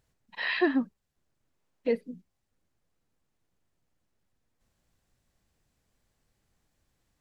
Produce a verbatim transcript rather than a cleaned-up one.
Esse-